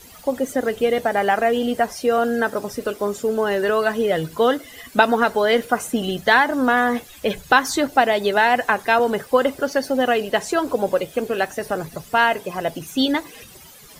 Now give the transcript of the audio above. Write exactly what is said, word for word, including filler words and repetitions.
que se requiere para la rehabilitación a propósito del consumo de drogas y de alcohol. Vamos a poder facilitar más espacios para llevar a cabo mejores procesos de rehabilitación, como por ejemplo el acceso a nuestros parques, a la piscina.